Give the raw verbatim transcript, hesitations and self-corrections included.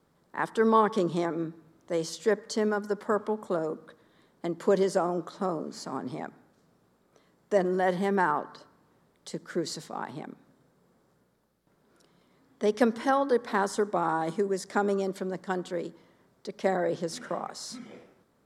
After mocking him, they stripped him of the purple cloak and put his own clothes on him, then led him out to crucify him. They compelled a passerby who was coming in from the country to carry his cross.